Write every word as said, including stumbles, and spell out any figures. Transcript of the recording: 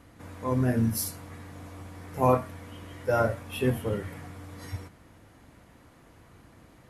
Omens, thought the shepherd.